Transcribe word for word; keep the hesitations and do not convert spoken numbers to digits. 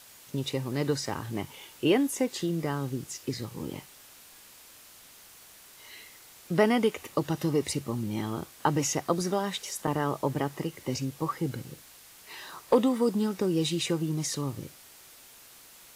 Ničeho nedosáhne, jen se čím dál víc izoluje. Benedikt opatovi připomněl, aby se obzvlášť staral o bratry, kteří pochybili. Odůvodnil to Ježíšovými slovy.